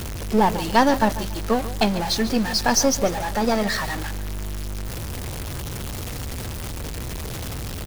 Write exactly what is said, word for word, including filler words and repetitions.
La brigada participó en las últimas fases de la batalla del Jarama.